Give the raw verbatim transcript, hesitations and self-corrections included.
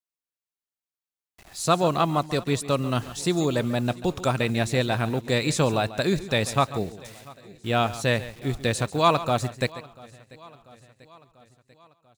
Savon ammattiopiston sivuille mennä putkahdin ja siellähän lukee isolla, että yhteishaku. Ja se yhteishaku alkaa sitten